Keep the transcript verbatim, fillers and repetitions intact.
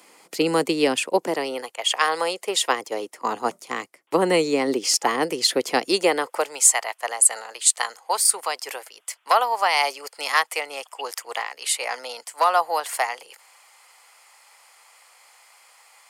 Prima díjas operaénekes álmait és vágyait hallhatják. Van-e ilyen listád, és hogyha igen, akkor mi szerepel ezen a listán? Hosszú vagy rövid? Valahova eljutni, átélni egy kulturális élményt, valahol fellépni.